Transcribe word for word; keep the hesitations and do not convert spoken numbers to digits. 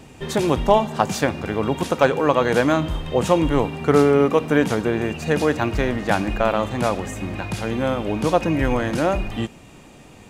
일 층부터 사 층 그리고 루프탑까지 올라가게 되면 오션뷰 그것들이 저희들이 최고의 장점이지 않을까라고 생각하고 있습니다. 저희는 원두 같은 경우에는 이